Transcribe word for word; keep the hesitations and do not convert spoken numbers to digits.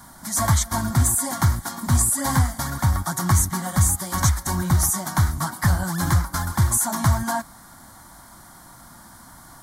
Güzel aşktan bize, bize adımız bir arastaya çıktı mı yüze? Bakan yok sanıyorlar.